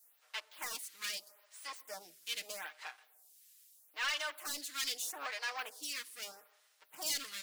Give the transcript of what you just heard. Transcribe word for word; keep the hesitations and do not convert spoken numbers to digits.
a caste-rank system in America. Now, I know time's running short, and I want to hear from the panelists